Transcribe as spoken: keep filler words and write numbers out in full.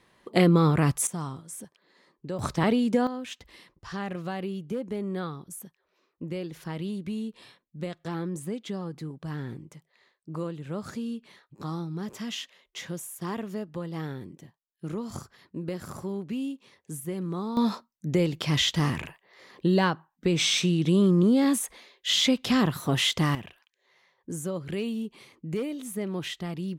عمارت ساز. دختری داشت پروریده به ناز، دلفریبی به غمزه جادوبند، گلرخی قامتش چو سرو بلند، رخ به خوبی ز ماه دلکشتر، لب به شیرینی از شکر خوشتر. زهره‌ای دل ز مشتری